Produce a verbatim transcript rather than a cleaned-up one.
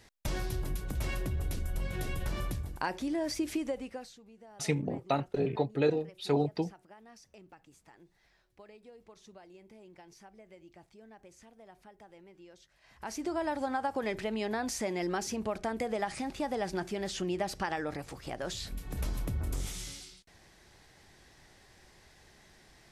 Aquí la SIFI dedica su vida a importante completo, según tú. En Pakistán. Por ello y por su valiente e incansable dedicación a pesar de la falta de medios, ha sido galardonada con el premio Nansen, el más importante de la Agencia de las Naciones Unidas para los Refugiados.